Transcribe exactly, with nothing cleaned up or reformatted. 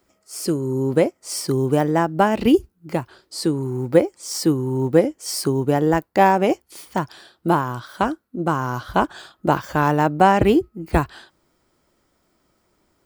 Sube, sube a la barriga, sube, sube, sube a la cabeza, baja, baja, baja a la barriga.